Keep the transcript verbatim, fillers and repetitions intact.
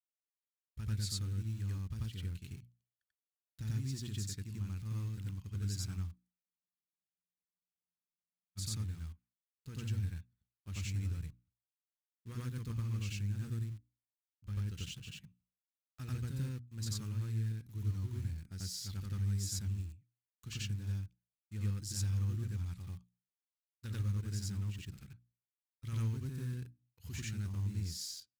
بدنسالاری یا پاتریارکی، تبعیض جنسیتی مردها در مقابل زنها. امثال اینا تا جاهره آشنایی داریم و اگر تا به حال آشنایی نداریم باید داشته باشیم. البته مثالهای گوناگون از رفتارهای سمی، کشنده یا زهرآلود مردها در برابر زنها وجود داره. روابط خشونت‌آمیز